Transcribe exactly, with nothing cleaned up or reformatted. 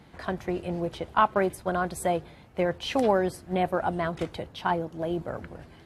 country in which it operates, went on to say their chores never amounted to child labor. We're